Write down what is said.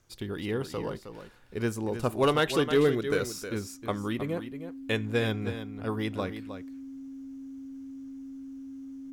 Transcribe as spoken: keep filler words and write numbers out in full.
to your ear, so like it is a little tough. What I'm actually doing with this is I'm reading it, and then I read like